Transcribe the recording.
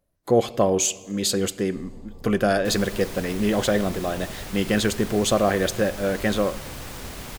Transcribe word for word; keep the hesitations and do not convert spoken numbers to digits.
kohtaus, missä justiin tuli tämä esimerkki, että niin, niin onko se englantilainen, niin Kenzo justiin puhuu Sarahille, ja sitten Kenzo